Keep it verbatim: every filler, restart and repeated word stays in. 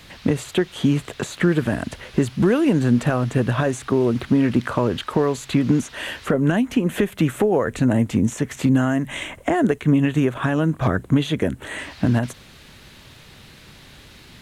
Mister Keith Strudevant. His brilliant and talented high school and community college choral students from nineteen fifty-four to nineteen sixty-nine and the community of Highland Park, Michigan. And that's